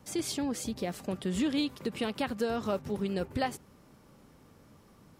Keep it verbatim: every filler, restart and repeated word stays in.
Session aussi qui affronte Zurich depuis un quart d'heure pour une place